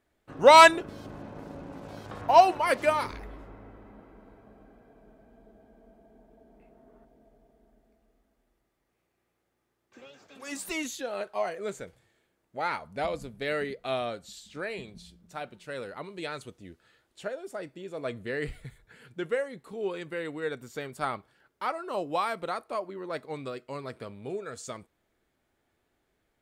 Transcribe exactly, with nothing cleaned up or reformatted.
Run! Oh my God! PlayStation. All right, listen. Wow, that was a very uh strange type of trailer. I'm gonna be honest with you. Trailers like these are like very, they're very cool and very weird at the same time. I don't know why, but I thought we were like on the like on like the moon or something.